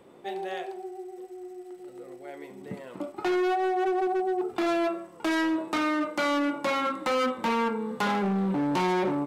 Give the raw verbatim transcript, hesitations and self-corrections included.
Bend that. A little whammy down.